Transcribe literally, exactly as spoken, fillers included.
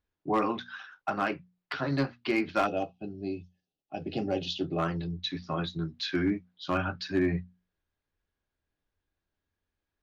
world, and I kind of gave that up in the. I became registered blind in two thousand two, so I had to